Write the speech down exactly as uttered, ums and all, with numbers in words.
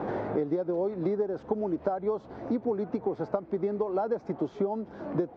El día de hoy, líderes comunitarios y políticos están pidiendo la destitución de